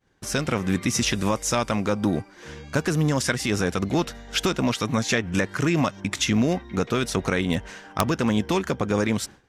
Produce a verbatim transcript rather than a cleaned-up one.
Центра в две тысячи двадцатом году. Как изменилась Россия за этот год? Что это может означать для Крыма и к чему готовится Украине? Об этом и не только поговорим с